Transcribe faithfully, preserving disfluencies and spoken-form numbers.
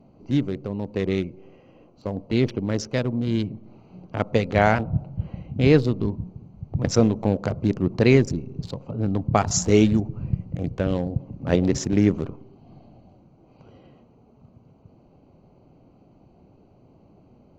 então não terei só um texto, mas quero me apegar em Êxodo, começando com o capítulo treze, só fazendo um passeio, então, aí nesse livro.